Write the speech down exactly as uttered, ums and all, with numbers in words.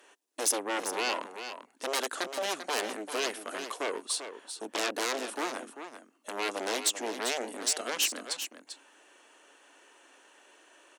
as they rode along, they met a company of men in very fine clothes, who bowed down before them, and while the knights drew rein in astonishment,